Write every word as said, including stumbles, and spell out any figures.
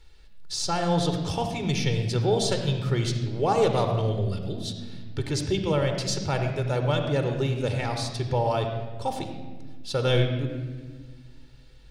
Sales of coffee machines have also increased way above normal levels because people are anticipating that they won't be able to leave the house to buy coffee. So they